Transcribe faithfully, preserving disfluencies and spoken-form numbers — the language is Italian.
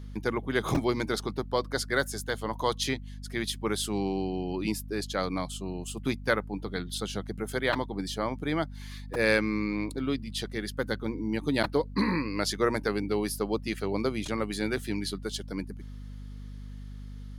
interloquire con voi mentre ascolto il podcast. Grazie Stefano Cocci, scrivici pure su, Insta, cioè, no, su, su Twitter, appunto, che è il social che preferiamo, come dicevamo prima. Ehm, lui dice che rispetto al mio cognato, ma sicuramente avendo visto What If e WandaVision, la visione del film risulta certamente più